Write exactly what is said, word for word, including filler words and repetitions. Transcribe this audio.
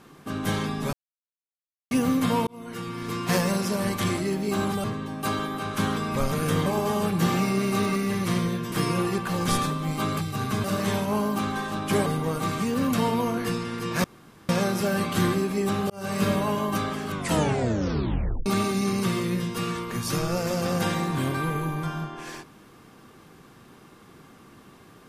You more as I give you my, but all need, feel you close to me. My own, draw want you more as I give you my all. Cause I